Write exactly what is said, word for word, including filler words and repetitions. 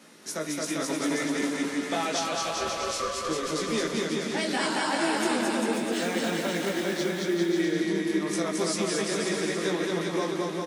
Stati stima completamente bacia così via via via non sarà possibile